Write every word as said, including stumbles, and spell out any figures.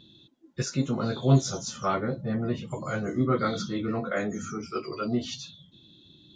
Es geht um eine Grundsatzfrage, nämlich ob eine Übergangsregelung eingeführt wird oder nicht.